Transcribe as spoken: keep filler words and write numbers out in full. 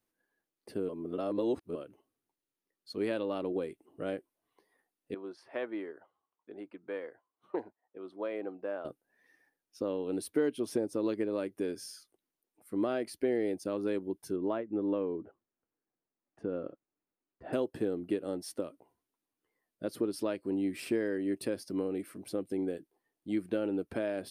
to move, but so he had a lot of weight, right? It was heavier than he could bear. It was weighing him down. So in the spiritual sense, I look at it like this. From my experience, I was able to lighten the load to help him get unstuck. That's what it's like when you share your testimony from something that you've done in the past